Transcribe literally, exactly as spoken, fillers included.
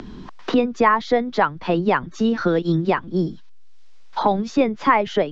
添加生长培养基和营养液。红苋菜水